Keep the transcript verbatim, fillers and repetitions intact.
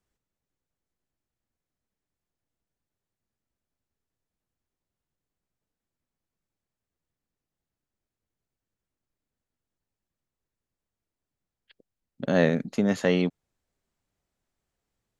Eh, tienes ahí